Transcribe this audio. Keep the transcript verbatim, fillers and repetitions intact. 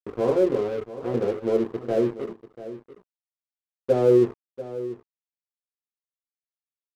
time or I know modification. So, so